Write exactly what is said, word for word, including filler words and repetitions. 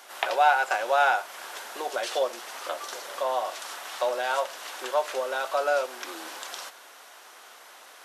แต่ว่าอาศัยว่าลูกหลายคนก็โตแล้วมีครอบครัวแล้วก็เริ่ม